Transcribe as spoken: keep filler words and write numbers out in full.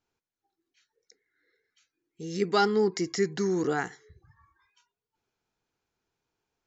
ебанутый ты дура